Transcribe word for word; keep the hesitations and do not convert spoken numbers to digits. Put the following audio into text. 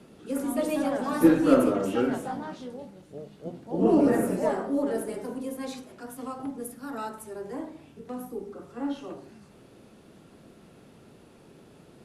Если заменят персонажи, образы, да, образы, это будет, значит, как совокупность характера, да, и поступков. Хорошо.